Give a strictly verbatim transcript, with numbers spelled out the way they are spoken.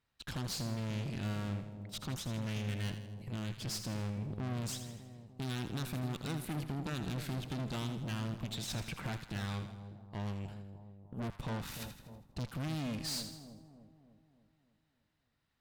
constantly, um, it's constantly raining it, you know, just um, always, you know, nothing, everything's been done, everything's been done, now we just have to crack down on rip-off degrees.